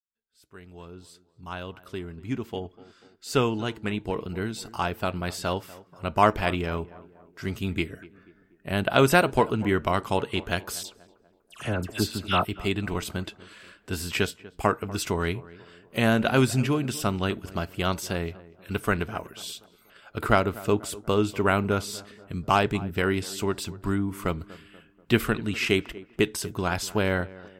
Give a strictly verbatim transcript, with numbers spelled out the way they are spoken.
Spring was mild, clear, and beautiful, so like many Portlanders, I found myself on a bar patio drinking beer. And I was at a Portland beer bar called Apex, and this is not a paid endorsement. This is just part of the story. And I was enjoying the sunlight with my fiancé and a friend of ours. A crowd of folks buzzed around us, imbibing various sorts of brew from differently shaped bits of glassware,